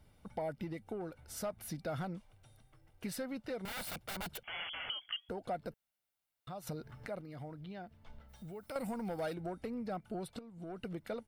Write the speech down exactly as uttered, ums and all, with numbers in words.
Party ਦੇ ਕੋਲ ਸੱਤ ਸੀਟਾਂ ਹਨ। ਕਿਸੇ ਵੀ ਧਿਰ ਨੂੰ ਸੱਤਾ ਵਿੱਚ ਘੱਟੋ ਘੱਟ ਹਾਸਲ ਕਰਨੀਆਂ ਹੋਣਗੀਆਂ। ਵੋਟਰ ਹੁਣ ਮੋਬਾਈਲ ਵੋਟਿੰਗ ਜਾਂ ਪੋਸਟਲ ਵੋਟ ਵਿਕਲਪ